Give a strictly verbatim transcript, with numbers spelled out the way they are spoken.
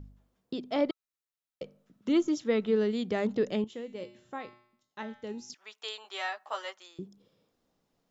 It added that this is regularly done to ensure that fried items retain their quality.